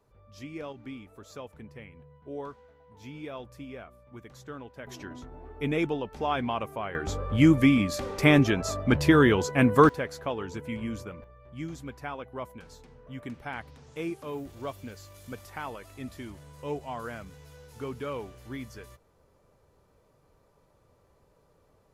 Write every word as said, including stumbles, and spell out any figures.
G L B for self-contained, or G L T F with external textures. Enable apply modifiers, U Vs, tangents, materials, and vertex colors if you use them. Use metallic roughness. You can pack A O roughness metallic into O R M. Godot reads it.